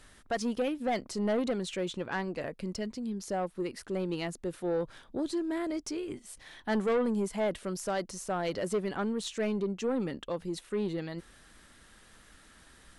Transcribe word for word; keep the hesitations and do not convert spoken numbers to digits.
But he gave vent to no demonstration of anger, contenting himself with exclaiming as before, "What a man it is!" and rolling his head from side to side as if in unrestrained enjoyment of his freedom and